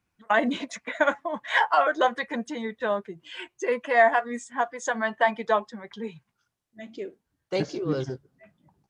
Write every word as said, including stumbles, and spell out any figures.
I need to go. I would love to continue talking. Take care. Happy, happy summer, and thank you, Doctor McLean. Thank you. Thank you, Liz.